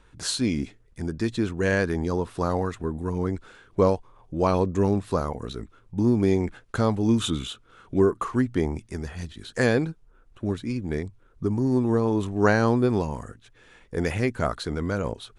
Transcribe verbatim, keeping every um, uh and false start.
See, in the ditches red and yellow flowers were growing, well, wild drone flowers and blooming convoluses were creeping in the hedges. And, towards evening, the moon rose round and large, and the haycocks in the meadows